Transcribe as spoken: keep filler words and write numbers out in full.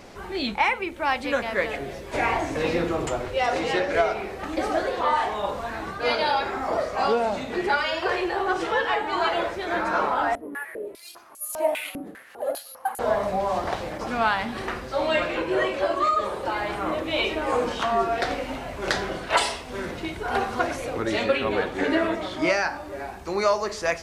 Me. Every project I've done. Yeah, we zip it up. It's really hot. Yeah, I know. Oh, I'm dying. I know. But I really don't feel like hot. Why? Oh my god, he like comes inside of me. What do you comment here? Yeah. Don't we all look sexy?